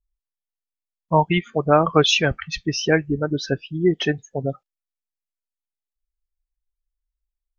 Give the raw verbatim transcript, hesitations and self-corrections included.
Henry Fonda reçut un prix spécial des mains de sa fille, Jane Fonda.